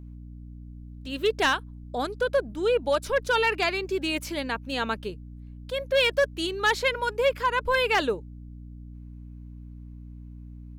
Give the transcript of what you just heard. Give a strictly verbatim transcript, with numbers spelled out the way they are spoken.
টিভিটা অন্তত দুই বছর চলার গ্যারাণ্টি দিয়েছিলেন আপনি আমাকে, কিন্তু এ তো তিন মাসের মধ্যেই খারাপ হয়ে গেল!